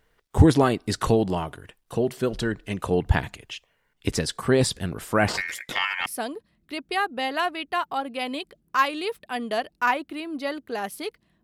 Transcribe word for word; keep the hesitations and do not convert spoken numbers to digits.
Coors Light is cold lagered, cold filtered, and cold packaged. It's as crisp and refreshing. संग कृपया Bella Vita organic आई lift under eye cream gel classic,